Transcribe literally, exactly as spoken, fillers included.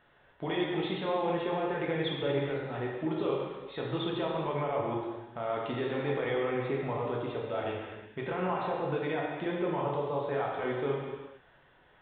पुढे कृषी सेवा वनसेवा त्या ठिकाणी सुद्धा एक आहे. पुढचं शब्दसूची आपण बघणार आहोत की ज्याच्यामध्ये पर्यावरणाचे एक महत्त्वाचे शब्द आहेत. मित्रांनो, अशा पद्धतीने अत्यंत महत्त्वाचं असं अकरावीचं